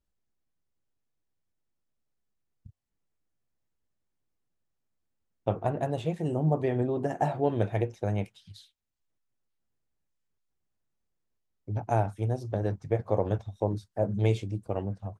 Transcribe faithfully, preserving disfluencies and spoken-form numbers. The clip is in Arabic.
طب انا انا شايف اللي هم بيعملوه ده اهون من حاجات تانية كتير. لا، في ناس بدأت تبيع كرامتها خالص. آه، ماشي، دي كرامتها.